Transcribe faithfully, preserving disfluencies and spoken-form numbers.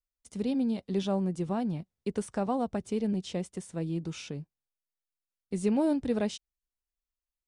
времени лежал на диване и тосковал о потерянной части своей души. Зимой он превращался